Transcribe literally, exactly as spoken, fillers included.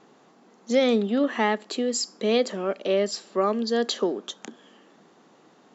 Then you have to spatter it from the toad.